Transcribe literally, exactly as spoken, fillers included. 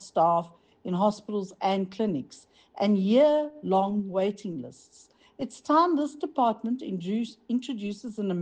staff in hospitals and clinics, and year-long waiting lists. It's time this department introduces an